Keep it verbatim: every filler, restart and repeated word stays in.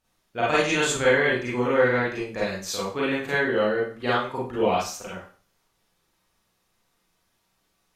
La pagina superiore è di colore verde intenso, quella inferiore bianco-bluastra.